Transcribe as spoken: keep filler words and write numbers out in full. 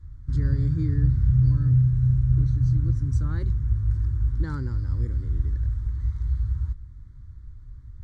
area here, or we should see what's inside. No, no, no, we don't need to do that.